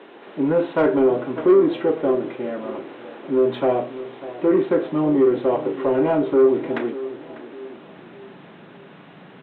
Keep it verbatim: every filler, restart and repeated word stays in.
In this segment, I'll completely strip down the camera and then chop thirty-six millimeters off the front end so that we can